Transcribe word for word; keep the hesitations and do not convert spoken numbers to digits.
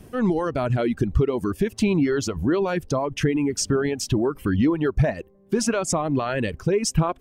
Learn more about how you can put over fifteen years of real-life dog training experience to work for you and your pet. Visit us online at Clay's Top